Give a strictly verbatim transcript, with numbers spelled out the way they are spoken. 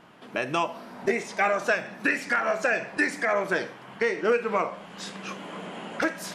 Maintenant, dix, quarante-cinq, dix, quarante-cinq, dix, quarante-cinq. Ok, levez tout le monde.